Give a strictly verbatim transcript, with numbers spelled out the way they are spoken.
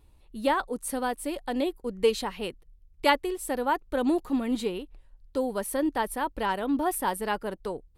या उत्सवाचे अनेक उद्देश आहेत, त्यातील सर्वात प्रमुख म्हणजे तो वसंताचा प्रारंभ साजरा करतो.